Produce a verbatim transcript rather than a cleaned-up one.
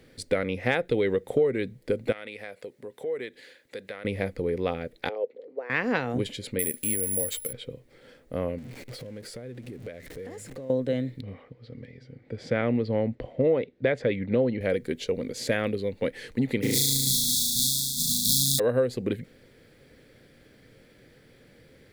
Donny Hathaway recorded the Donny Hathaway recorded the Donny Hathaway live album. Wow. Which just made it even more special. Um, so I'm excited to get back there. That's golden. Oh, it was amazing. The sound was on point. That's how you know when you had a good show, when the sound is on point. When you can hear a rehearsal, but if you